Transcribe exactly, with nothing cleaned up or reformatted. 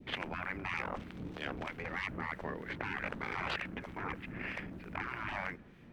Slow him down. There might be right back where we started, but I was too much. So down hauling.